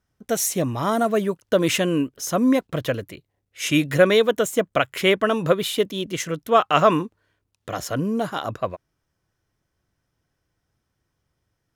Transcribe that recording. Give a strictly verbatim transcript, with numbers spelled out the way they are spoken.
तस्य मानवयुक्तमिशन् सम्यक् प्रचलति, शीघ्रमेव तस्य प्रक्षेपणं भविष्यतीति श्रुत्वा अहं प्रसन्नः अभवम्।